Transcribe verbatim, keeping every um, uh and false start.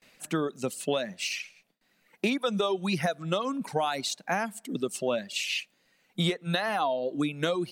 after the flesh. Even though we have known Christ after the flesh, yet now we know